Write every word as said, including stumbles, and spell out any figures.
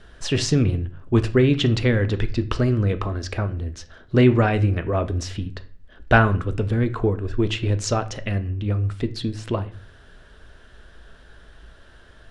Sir Simeon, with rage and terror depicted plainly upon his countenance, lay writhing at Robin's feet, bound with the very cord with which he had sought to end young Fitzooth's life.